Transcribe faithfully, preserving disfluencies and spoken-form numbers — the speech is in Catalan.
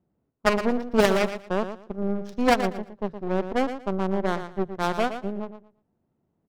Alguns dialectes pronuncien aquestes lletres de manera arrufada i no.